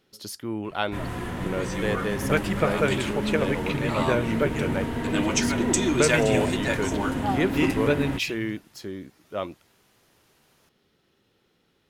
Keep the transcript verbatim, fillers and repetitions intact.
to school and you know there, there's some qui partage les frontières avec les villages Bagdad. And then what you're going to do is after you hit that core, give the book to to um